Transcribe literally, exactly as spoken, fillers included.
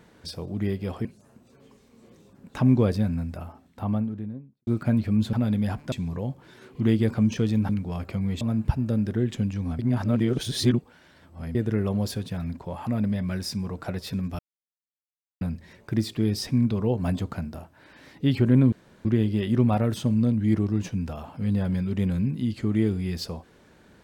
그래서 우리에게 탐구하지 않는다. 다만 우리는 지극한 겸손 하나님의 합당심으로 우리에게 감추어진 한과 경외의 성한 판단들을 존중하며 하나님의 스스로 예들을 넘어서지 않고 하나님의 말씀으로 가르치는 바는 그리스도의 생도로 만족한다. 이 교리는 우리에게 이루 말할 수 없는 위로를 준다. 왜냐하면 우리는 이 교리에 의해서